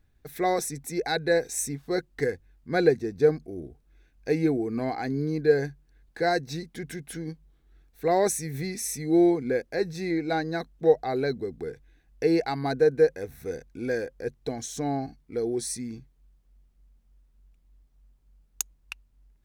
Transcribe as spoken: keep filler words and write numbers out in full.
flawɔsiti aɖe si ƒe ke mele dzedzem o eye wònɔ anyi ɖe kea dzi tututu. Flawɔsi vi siwo le edzi la nyakpɔ ale gbegbe eye amadede eve le etɔ̃ sɔŋ le wo si.